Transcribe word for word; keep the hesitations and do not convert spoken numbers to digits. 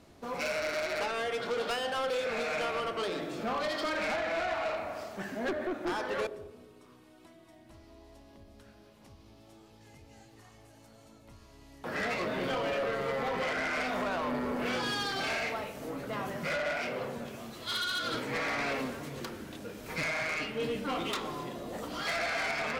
Alright, put a band on him, he's not gonna bleed. No, anybody pass out! Really funny.